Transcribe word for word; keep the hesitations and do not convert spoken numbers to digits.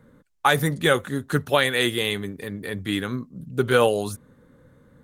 I think, you know, could, could play an A game and, and, and beat them. The Bills,